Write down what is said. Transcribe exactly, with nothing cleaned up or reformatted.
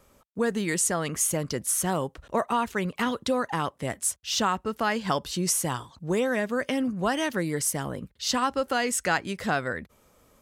Whether you're selling scented soap or offering outdoor outfits, Shopify helps you sell. Wherever and whatever you're selling, Shopify's got you covered.